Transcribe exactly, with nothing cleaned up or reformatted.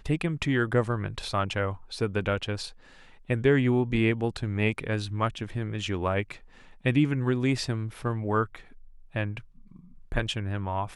"Take him to your government, Sancho," said the Duchess, "and there you will be able to make as much of him as you like, and even release him from work and pension him off.